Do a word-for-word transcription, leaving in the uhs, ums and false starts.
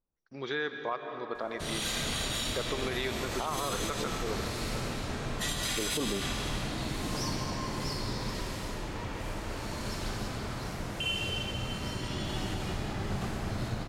मुझे बात तुमको बतानी थी। क्या तुम मेरी उसमें कुछ हाँ हाँ मदद कर सकते हो? बिल्कुल बिल्कुल।